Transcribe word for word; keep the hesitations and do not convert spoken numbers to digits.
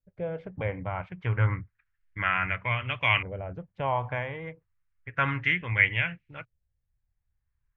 cái sức bền và sức chịu đựng, mà nó còn nó còn gọi là giúp cho cái cái tâm trí của mình nhá, nó